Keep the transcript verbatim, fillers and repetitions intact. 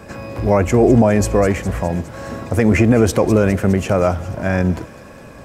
where I draw all my inspiration from. I think we should never stop learning from each other, and